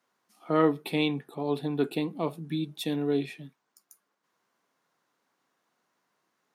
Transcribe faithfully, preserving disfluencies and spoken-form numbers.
Herb Caen called him the king of Beat generation.